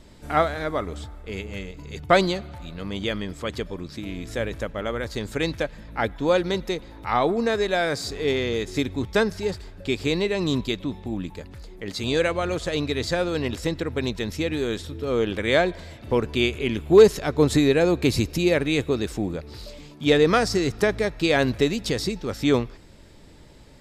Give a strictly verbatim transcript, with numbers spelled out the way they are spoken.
Ábalos, eh, eh, España, y no me llamen facha por utilizar esta palabra, se enfrenta actualmente a una de las eh, circunstancias que generan inquietud pública. El señor Ábalos ha ingresado en el centro penitenciario del Soto del Real porque el juez ha considerado que existía riesgo de fuga. Y además se destaca que ante dicha situación